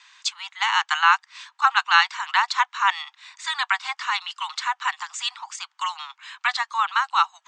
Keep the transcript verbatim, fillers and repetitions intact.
ชีวิตและอัตลักษณ์ความหลากหลายทางด้านชาติพันธุ์ซึ่งในประเทศไทยมีกลุ่มชาติพันธุ์ทั้งสิ้นหกสิบกลุ่มประชากรมากกว่า